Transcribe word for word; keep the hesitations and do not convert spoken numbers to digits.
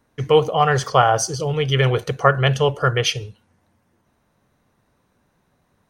to both honors class is only given with departmental permission.